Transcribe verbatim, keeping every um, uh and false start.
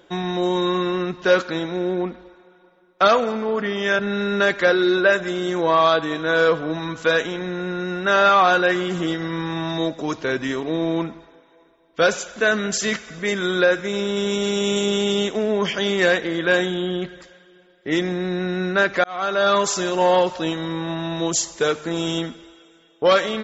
منتقمون أو نرينك الذي وعدناهم فإنا عليهم مقتدرون فاستمسك بالذي أوحي إليك إنك على صراط مستقيم وإن